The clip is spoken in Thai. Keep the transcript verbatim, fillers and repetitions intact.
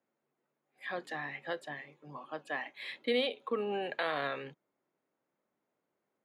เข้าใจ เข้าใจ คุณหมวกเข้าใจ ทีนี้คุณ เอ่อ